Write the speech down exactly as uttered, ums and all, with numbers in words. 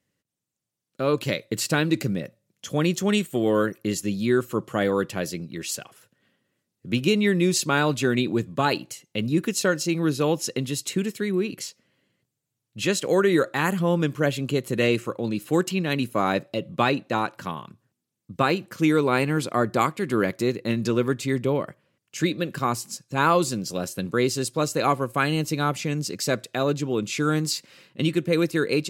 Okay, it's time to commit. twenty twenty-four is the year for prioritizing yourself. Begin your new smile journey with Byte, and you could start seeing results in just two to three weeks. Just order your at-home impression kit today for only fourteen ninety-five at byte dot com. Byte clear aligners are doctor-directed and delivered to your door. Treatment costs thousands less than braces, plus they offer financing options, accept eligible insurance, and you could pay with your H